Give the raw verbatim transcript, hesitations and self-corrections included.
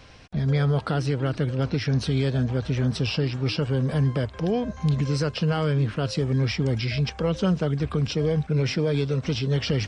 Ja miałem okazję w latach dwa tysiące jeden do dwa tysiące szóstego być szefem N B P u. Gdy zaczynałem, inflacja wynosiła dziesięć procent, a gdy kończyłem, wynosiła jeden przecinek sześć